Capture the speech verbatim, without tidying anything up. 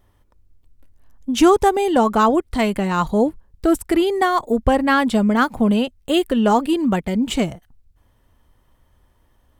જો તમે log out થઈ ગયા હોવ તો સ્ક્રીનના ઉપરના જમણા ખૂણે એક લૉગિન બટન છે.